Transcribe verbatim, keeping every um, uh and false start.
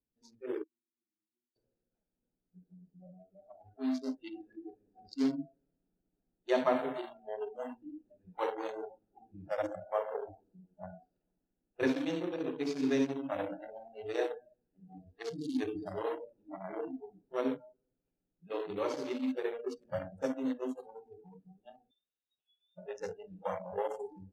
Y aparte tiene un modo en el cual voy a utilizar hasta cuatro utilidades. Resumiendo lo que es el Venus, para que tengan una idea, es un sintetizador analógico virtual. Lo que lo hace bien diferente es que para empezar tiene dos modos de funcionamiento. A veces tiene cuatro voces,